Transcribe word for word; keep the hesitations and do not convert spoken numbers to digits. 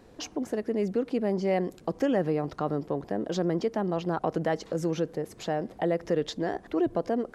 Nasz punkt selektywnej zbiórki będzie o tyle wyjątkowym punktem, że będzie tam można oddać zużyty sprzęt elektryczny, który potem